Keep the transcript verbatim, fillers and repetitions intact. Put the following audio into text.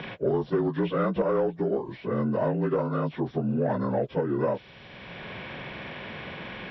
or if they were just anti-outdoors, and I only got an answer from one, and I'll tell you that.